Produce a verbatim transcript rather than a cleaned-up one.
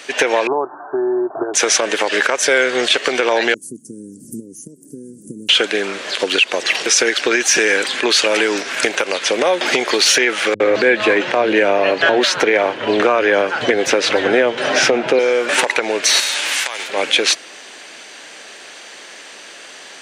Câte valori și sens de fabricație, începând de la o mie opt sute nouăzeci și șapte până din optzeci și patru. Este o expoziție plus raliu internațional, inclusiv Belgia, Italia, Austria, Ungaria, bineînțeles România. Sunt foarte mulți fani la acest